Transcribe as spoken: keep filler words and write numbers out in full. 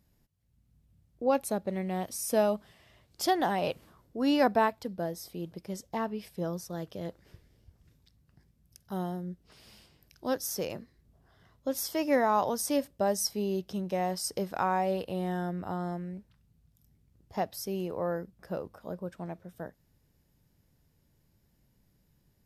What's up, Internet? So, tonight, we are back to BuzzFeed because Abby feels like it. Um, let's see. Let's figure out, let's see if BuzzFeed can guess if I am, um, Pepsi or Coke, like which one I prefer.